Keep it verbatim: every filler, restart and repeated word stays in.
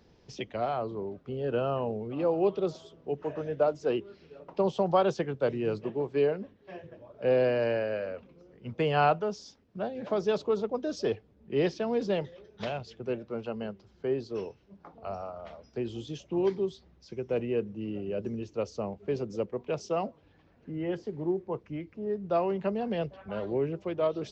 nesse caso, o Pinheirão e outras oportunidades aí. Então, são várias secretarias do governo é, empenhadas, né, em fazer as coisas acontecer. Esse é um exemplo, né? A Secretaria de Planejamento fez, o, a, fez os estudos, a Secretaria de Administração fez a desapropriação e esse grupo aqui que dá o encaminhamento, né? Hoje foi dado o